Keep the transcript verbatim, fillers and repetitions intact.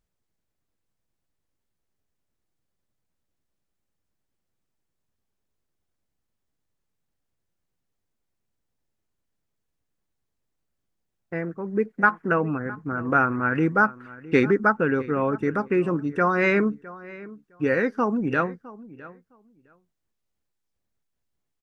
Em có biết bắt đâu mà mà bà mà đi bắt. Chị biết bắt là được rồi, chị bắt đi xong chị cho em. Dễ không gì đâu.